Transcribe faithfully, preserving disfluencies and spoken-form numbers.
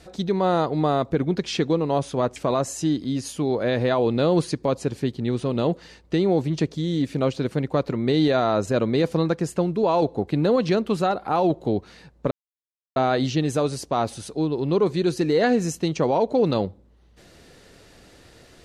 Aqui de uma, uma pergunta que chegou no nosso WhatsApp, falar se isso é real ou não, se pode ser fake news ou não. Tem um ouvinte aqui, final de telefone quatro seis zero seis, falando da questão do álcool, que não adianta usar álcool para higienizar os espaços. O, o norovírus, ele é resistente ao álcool ou não?